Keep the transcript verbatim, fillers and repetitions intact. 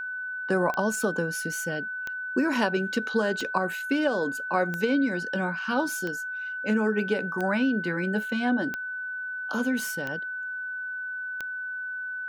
There were also those who said, we are having to pledge our fields, our vineyards, and our houses in order to get grain during the famine. Others said,